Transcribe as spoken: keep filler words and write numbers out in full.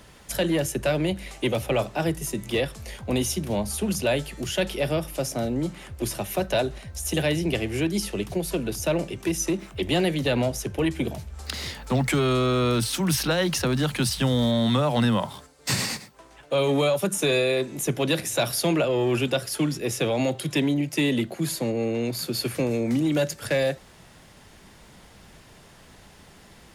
très lié à cette armée et il va falloir arrêter cette guerre. On est ici devant un Souls-like où chaque erreur face à un ennemi vous sera fatale. Steel Rising arrive jeudi sur les consoles de salon et P C et bien évidemment c'est pour les plus grands. Donc euh, Souls-like, ça veut dire que si on meurt, on est mort. Euh, ouais, en fait, c'est, c'est pour dire que ça ressemble au jeu Dark Souls et c'est vraiment tout est minuté, les coups sont, se, se font au millimètre près.